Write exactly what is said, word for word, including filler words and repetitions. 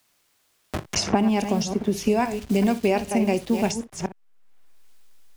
Espainiar konstituzioak denok behartzen gaitu gaztetxera.